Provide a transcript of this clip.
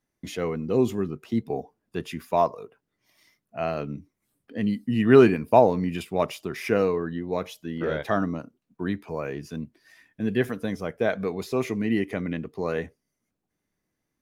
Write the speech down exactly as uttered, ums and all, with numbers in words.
show, and those were the people that you followed. Um, and you, you really didn't follow them. You just watched their show, or you watched the right. uh, tournament replays and, and the different things like that. But with social media coming into play,